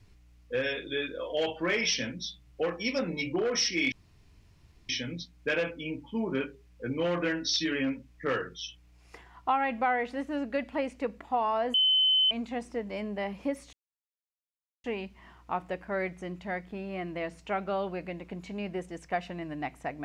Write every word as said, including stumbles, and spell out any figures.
uh, operations or even negotiations that have included uh, northern Syrian Kurds. All right, Barish, this is a good place to pause. Interested in the history of the Kurds in Turkey and their struggle. We're going to continue this discussion in the next segment.